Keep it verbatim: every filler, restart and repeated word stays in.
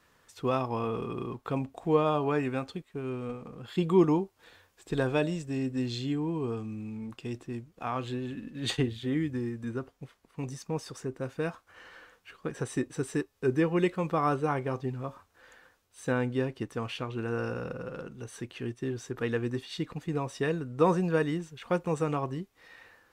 Histoire, heu, comme quoi, ouais, il y avait un truc, heu, rigolo. C'était la valise des des J O, hem, qui a été alors j'ai j'ai j'ai eu des des approfondissements sur cette affaire. Je crois que ça s'est ça s'est, heu, déroulé comme par hasard à Gare du Nord. C'est un gars qui était en charge de la de la sécurité, je sais pas, il avait des fichiers confidentiels dans une valise, je crois que dans un ordi